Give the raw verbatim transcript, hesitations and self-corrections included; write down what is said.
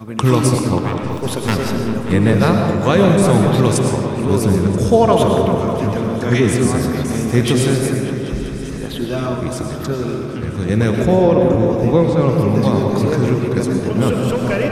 클러스터. 얘네가 무가용성 클러스터. 이것은 코어라고 부르더라고요. 그게 있었어요. 데이터 센스. 그래서 얘네가 코어로 무가용성을 부르는 거 아마 그렇게 계속 보면